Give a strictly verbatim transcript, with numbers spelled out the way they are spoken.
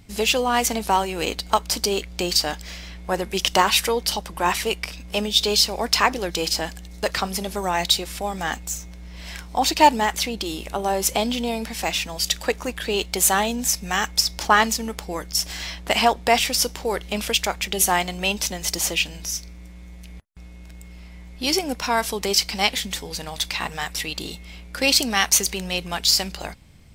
visualize and evaluate up-to-date data, whether it be cadastral, topographic, image data, or tabular data that comes in a variety of formats. AutoCAD Map three D allows engineering professionals to quickly create designs, maps, plans and reports that help better support infrastructure design and maintenance decisions. Using the powerful data connection tools in AutoCAD Map three D, creating maps has been made much simpler.